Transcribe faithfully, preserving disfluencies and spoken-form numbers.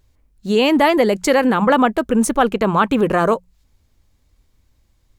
ஏன் தான் இந்த லெக்சரர் நம்மள மட்டும் பிரின்சிபால் கிட்ட மாட்டி விடுறாரோ?